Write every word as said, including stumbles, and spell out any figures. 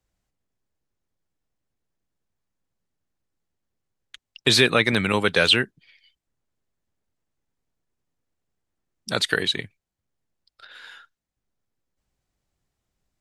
Is it like in the middle of a desert? That's crazy.